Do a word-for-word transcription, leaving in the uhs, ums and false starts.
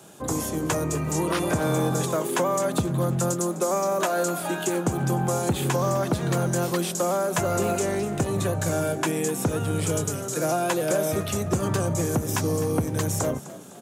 Em cima do muro, é, nós tá forte, contando dólar. Eu fiquei muito mais forte na minha gostosa. Ninguém entende a cabeça de um jovem tralha. Peço que Deus me abençoe nessa